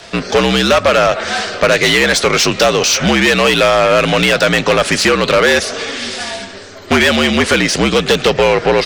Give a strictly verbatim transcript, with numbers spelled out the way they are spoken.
Con humildad para, para que lleguen estos resultados. Muy bien hoy la armonía también con la afición otra vez. Muy bien, muy, muy feliz, muy contento por, por los